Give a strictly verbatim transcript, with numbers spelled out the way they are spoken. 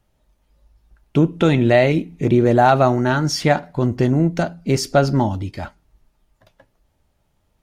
Tutto in lei rivelava un'ansia contenuta e spasmodica.